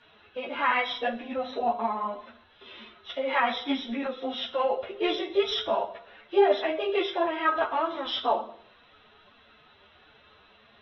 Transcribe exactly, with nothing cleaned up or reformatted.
It has the beautiful, um, it has this beautiful scope. Is it this scope? Yes, I think it's going to have the other scope.